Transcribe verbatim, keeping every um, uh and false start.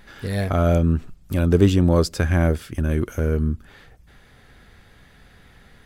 Yeah. Um, you know, the vision was to have, you know, um,